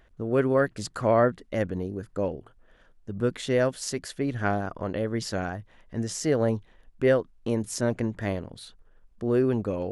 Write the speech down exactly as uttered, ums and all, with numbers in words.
The woodwork is carved ebony with gold. The bookshelves six feet high on every side, and the ceiling built in sunken panels, blue and gold.